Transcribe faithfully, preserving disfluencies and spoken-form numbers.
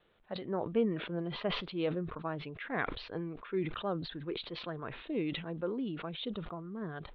Had it not been for the necessity of improvising traps and crude clubs with which to slay my food, I believe I should have gone mad.